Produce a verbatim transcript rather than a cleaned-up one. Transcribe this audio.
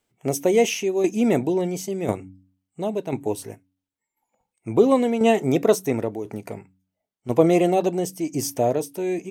Настоящее его имя было не Семен, но об этом после. Был он у меня непростым работником, но по мере надобности и старостою, и